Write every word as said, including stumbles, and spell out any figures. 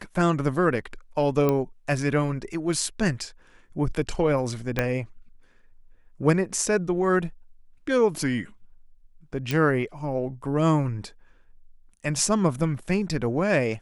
found the verdict, although, as it owned, it was spent with the toils of the day. When it said the word, "Guilty," the jury all groaned, and some of them fainted away.